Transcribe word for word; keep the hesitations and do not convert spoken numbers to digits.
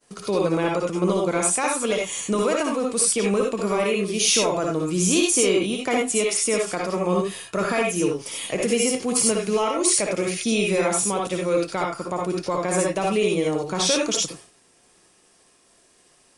Кто мы об этом много рассказывали, но в этом выпуске мы поговорим еще об одном визите и контексте, в котором он проходил. Это визит Путина в Беларусь, который в Киеве рассматривают как попытку оказать давление на Лукашенко, чтобы